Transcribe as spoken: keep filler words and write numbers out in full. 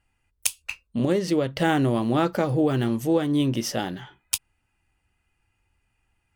Mwezi wa tano wa mwaka huwa na mvua nyingi sana.